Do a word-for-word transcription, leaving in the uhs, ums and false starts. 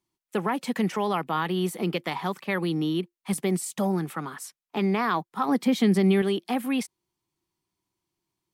The right to control our bodies and get the health care we need has been stolen from us. And now, politicians in nearly every